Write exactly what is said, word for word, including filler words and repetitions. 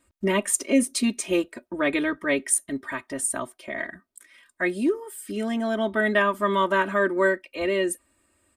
Next is to take regular breaks and practice self care. Are you feeling a little burned out from all that hard work? It is